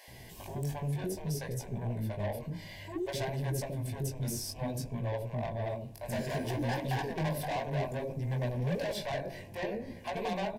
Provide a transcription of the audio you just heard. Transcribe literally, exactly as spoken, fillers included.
wird von vierzehn bis sechzehn Uhr ungefähr laufen. Wahrscheinlich wird es dann von vierzehn bis neunzehn Uhr laufen, aber dann seid ihr eigentlich immer, ich werde immer Fragen beantworten, die mir meine Mutter schreibt. Denn, hallo Mama,